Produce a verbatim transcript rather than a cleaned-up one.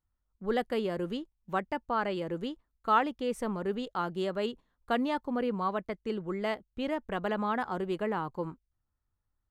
உலக்கை அருவி, வட்டப்பாறை அருவி, காளிகேசம் அருவி ஆகியவை கன்னியாகுமரி மாவட்டத்தில் உள்ள பிற பிரபலமான அருவிகள் ஆகும்.